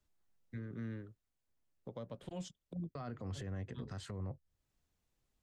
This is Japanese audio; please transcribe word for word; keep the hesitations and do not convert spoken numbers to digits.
うんうん。とかやっぱ投資はあるかもしれないけど、多少の。